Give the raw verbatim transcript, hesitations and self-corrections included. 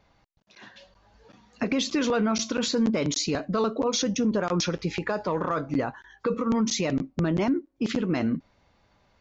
Aquesta és la nostra sentència, de la qual s'adjuntarà un certificat al rotlle, que pronunciem, manem i firmem.